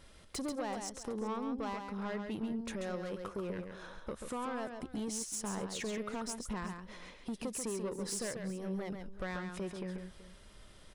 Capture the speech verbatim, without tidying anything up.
To the west, the long, black, hard-beaten trail lay clear, but far up the east side, straight across the path, he could see what was certainly a limp, brown figure.